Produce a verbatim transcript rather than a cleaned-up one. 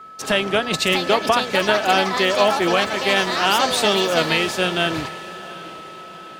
Tengun, his chain got back in it, and uh, off he went again. Absolutely amazing. And